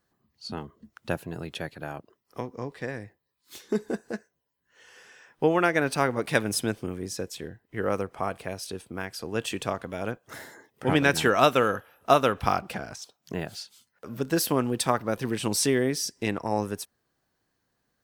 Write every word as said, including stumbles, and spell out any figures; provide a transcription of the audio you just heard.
So definitely check it out. Oh, okay. Well, we're not going to talk about Kevin Smith movies. That's your, your other podcast, if Max will let you talk about it. I mean, that's not. your other other podcast. Yes. But this one, we talk about the original series in all of its